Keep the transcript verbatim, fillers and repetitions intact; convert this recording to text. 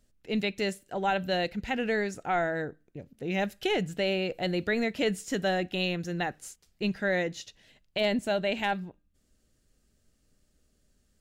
Invictus, a lot of the competitors are, you know, they have kids, they and they bring their kids to the games, and that's encouraged. And so they have